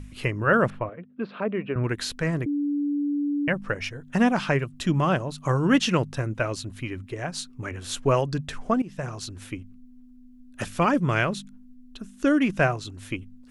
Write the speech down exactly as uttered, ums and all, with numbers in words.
became rarefied, this hydrogen would expand air pressure, and at a height of two miles, our original ten thousand feet of gas might have swelled to twenty thousand feet. At five miles, to thirty thousand feet.